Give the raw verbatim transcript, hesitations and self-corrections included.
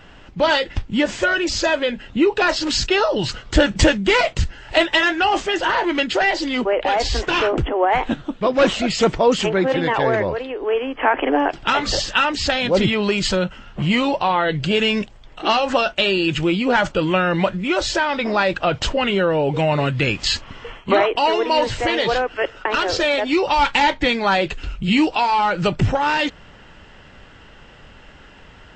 But you're thirty-seven. You got some skills to to get. And and no offense, I haven't been trashing you. Wait, I have some skills to what? But what's she supposed to bring to the table? Word. What are you What are you talking about? I'm I'm saying what to you, Lisa, you are getting of an age where you have to learn. You're sounding like a twenty-year-old going on dates. You're right, almost so finished. Are, but I'm saying you are acting like you are the prize.